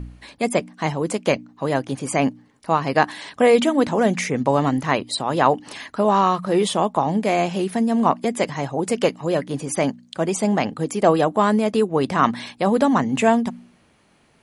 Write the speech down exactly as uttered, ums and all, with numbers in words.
一直係好積極、好有建設性。佢話係噶，佢哋將會討論全部嘅問題，所有。佢話佢所講嘅氣氛音樂一直係好積極、好有建設性。嗰啲聲明，佢知道有關呢一啲會談有好多文章。